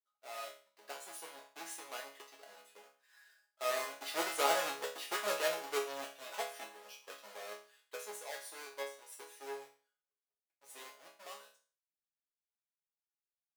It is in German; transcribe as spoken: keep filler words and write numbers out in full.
Äh, das ist so ein bisschen meine Kritik an dem Film. Ähm, ich würde sagen, ich würde mal gerne über die, die Hauptfigur sprechen, weil das ist auch so was, was der Film sehr gut macht.